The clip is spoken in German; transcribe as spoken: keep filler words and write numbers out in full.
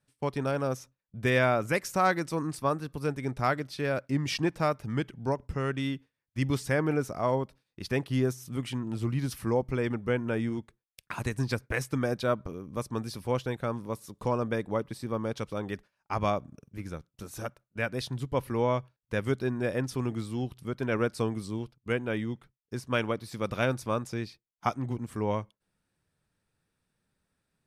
forty-niners, der sechs Targets und einen zwanzig-prozentigen Target-Share im Schnitt hat mit Brock Purdy. Deebo Samuel ist out. Ich denke, hier ist wirklich ein solides Floor-Play mit Brandon Ayuk. Hat jetzt nicht das beste Matchup, was man sich so vorstellen kann, was Cornerback, Wide Receiver Matchups angeht. Aber wie gesagt, das hat, der hat echt einen super Floor. Der wird in der Endzone gesucht, wird in der Red Zone gesucht. Brandon Ayuk ist mein Wide Receiver dreiundzwanzig, hat einen guten Floor.